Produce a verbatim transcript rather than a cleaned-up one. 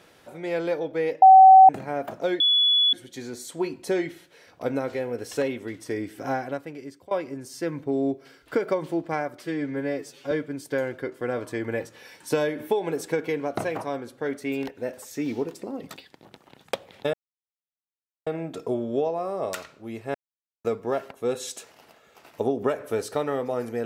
For me a little bit, to have oats, which is a sweet tooth. I'm now going with a savoury tooth, uh, and I think it is quite in simple. Cook on full power for two minutes, open, stir and cook for another two minutes. So four minutes cooking, about the same time as protein. Let's see what it's like. And voila, we have the breakfast of all breakfast. Kind of reminds me of